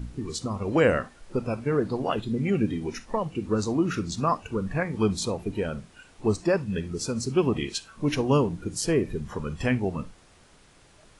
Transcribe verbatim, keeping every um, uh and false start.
He was not aware that that very delight in immunity which prompted resolutions not to entangle himself again was deadening the sensibilities which alone could save him from entanglement.